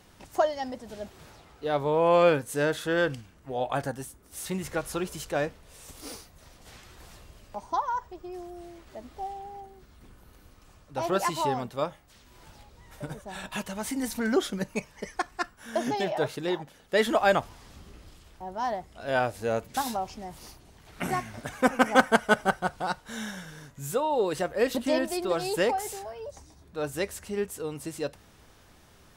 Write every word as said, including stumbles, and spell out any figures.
Voll in der Mitte drin. Jawohl, sehr schön. Boah, Alter, das, das finde ich gerade so richtig geil. Oho, da freut sich jemand, wa? Alter, was sind das für Luschen? Nehmt euch Leben. Da ist noch einer. Ja, warte. Ja, ja. Machen wir auch schnell. So, ich habe elf Kills, du hast sechs. Du hast sechs Kills und Sissi hat